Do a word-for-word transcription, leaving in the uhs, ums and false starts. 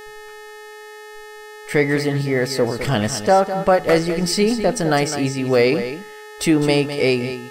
triggers in here, so we're kind of stuck, but as you can see, that's a nice easy way to make a